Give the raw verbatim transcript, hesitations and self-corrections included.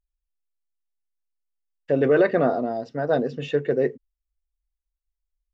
خلي بالك، انا انا سمعت عن اسم الشركه ده.